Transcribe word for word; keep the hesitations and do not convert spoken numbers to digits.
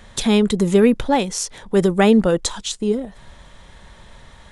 came to the very place where the rainbow touched the earth.